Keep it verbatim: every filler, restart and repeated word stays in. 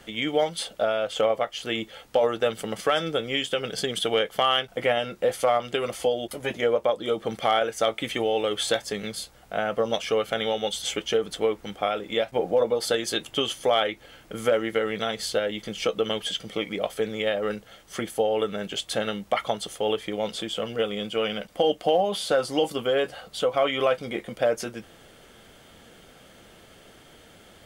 you want, uh, so I've actually borrowed them from a friend and used them, and it seems to work fine. Again, if I'm doing a full video about the OpenPilot, I'll give you all those settings, uh, but I'm not sure if anyone wants to switch over to OpenPilot yet. But what I will say is it does fly very, very nice. Uh, you can shut the motors completely off in the air and free fall, and then just turn them back onto full if you want to, so I'm really enjoying it. Paul Pause says, love the vid, so how are you liking it compared to the